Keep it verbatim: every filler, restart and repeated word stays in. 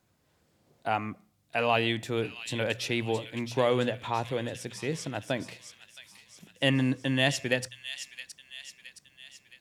um, allow you to, to you know, achieve or and grow in that pathway and that success. And I think in, in an aspect that's